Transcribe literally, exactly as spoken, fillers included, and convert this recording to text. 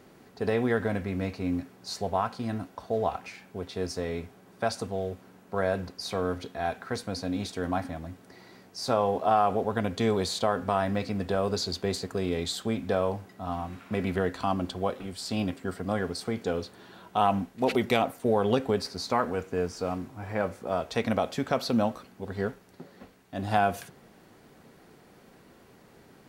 Today we are going to be making Slovakian kolač, which is a festival bread served at Christmas and Easter in my family. So uh, what we're going to do is start by making the dough. This is basically a sweet dough, um, maybe very common to what you've seen if you're familiar with sweet doughs. Um, what we've got for liquids to start with is um, I have uh, taken about two cups of milk over here and have